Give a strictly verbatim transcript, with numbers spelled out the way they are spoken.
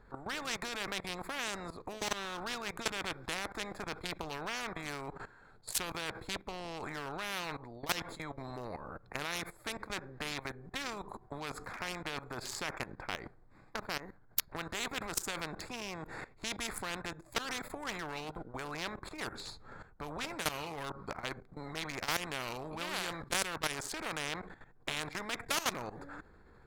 really good at making friends or really good at adapting to the people around you so that people you're around like you more. And I think that David Duke was kind of the second type. Okay. When David was seventeen, he befriended thirty-four-year-old William Pierce. But we know, or I, maybe I know, yeah. William better by his pseudonym, Andrew McDonald.